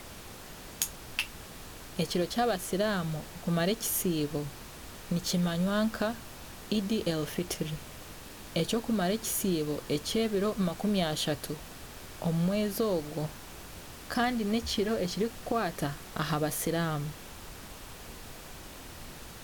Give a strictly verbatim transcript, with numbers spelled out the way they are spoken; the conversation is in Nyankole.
Ekiro ky'abasiramu okumara ekisiibo nikimanywa nka Eid el-Fitr, ekyokumara ekisiibo eky'ebiro makumi ashatu omu mwezi ogwo, kandi n'ekiro ekirikukwata aha basiramu.